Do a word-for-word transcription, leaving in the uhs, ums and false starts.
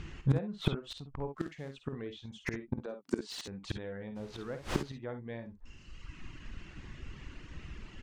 Then Serf's sepulchre transformation straightened up this centenarian as erect as a young man.